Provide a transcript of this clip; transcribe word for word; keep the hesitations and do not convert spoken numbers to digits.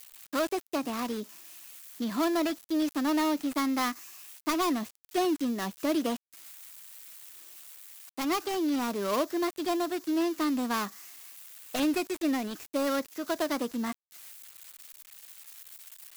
創設者であり、日本の歴史にその名を刻んだ佐賀の出演人の一人です。佐賀県にある大隈重信記念館では、演説時の肉声を聞くことができます。